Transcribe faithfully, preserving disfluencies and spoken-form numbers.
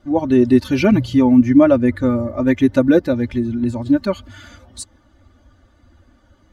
Voir des, des très jeunes qui ont du mal avec, euh, avec les tablettes, avec les, les ordinateurs.